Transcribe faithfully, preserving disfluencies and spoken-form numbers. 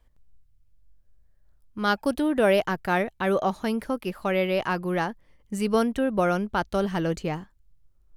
মাকোটোৰ দৰে আকাৰ আৰু অসংখ্য কেশৰেৰে আগুৰা জীৱনটোৰ বৰণ পাতল হালধীয়া